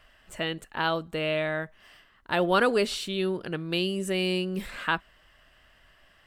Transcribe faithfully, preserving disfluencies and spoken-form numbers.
content out there. I want to wish you an amazing, happy